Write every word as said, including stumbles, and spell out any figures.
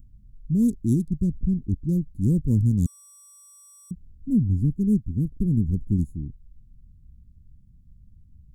মই এই কিতাপখন এতিয়াও কিয় পঢ়া নাই মই নিজকে লৈ বিৰক্ত অনুভৱ কৰিছোঁ।